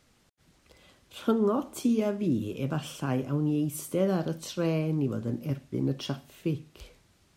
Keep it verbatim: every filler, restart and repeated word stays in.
Rhyngo ti a fi efallai awn ni eistedd ar y trên i fod yn erbyn y traffig.